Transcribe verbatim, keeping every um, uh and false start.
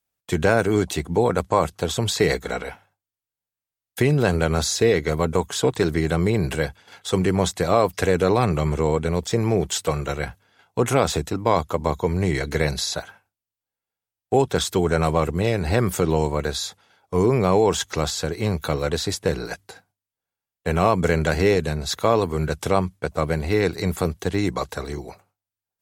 Ty där utgick båda parter som segrare. Finländarnas seger var dock så tillvida mindre som de måste avträda landområden åt sin motståndare och dra sig tillbaka bakom nya gränser. Återstoden av armén hemförlovades och unga årsklasser inkallades istället. Den avbrända heden skalv under trampet av en hel infanteribataljon.